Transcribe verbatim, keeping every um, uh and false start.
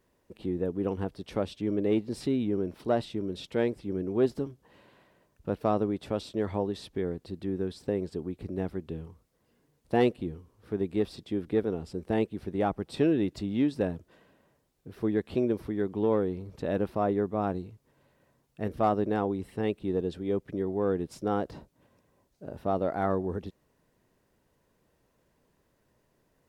Thank you that we don't have to trust human agency, human flesh, human strength, human wisdom. But Father, we trust in your Holy Spirit to do those things that we can never do. Thank you for the gifts that you have given us, and thank you for the opportunity to use them for your kingdom, for your glory, to edify your body. And Father, now we thank you that as we open your word, it's not, uh, Father, our word.